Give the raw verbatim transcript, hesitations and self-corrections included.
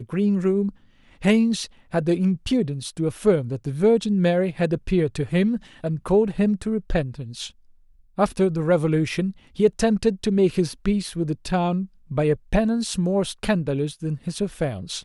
the green room, Haynes had the impudence to affirm that the Virgin Mary had appeared to him and called him to repentance. After the Revolution, he attempted to make his peace with the town by a penance more scandalous than his offence.